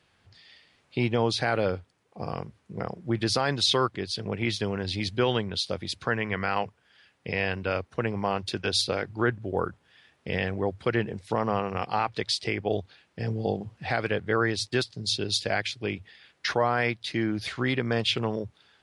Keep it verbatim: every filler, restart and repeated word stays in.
He knows how to, um, well, we designed the circuits, and what he's doing is he's building the stuff. He's printing them out and uh, putting them onto this uh, grid board. And we'll put it in front on an optics table, and we'll have it at various distances to actually try to three-dimensional